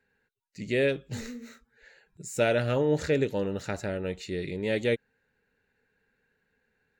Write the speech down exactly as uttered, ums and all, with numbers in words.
دیگه سر همون خیلی قانون خطرناکیه. یعنی اگر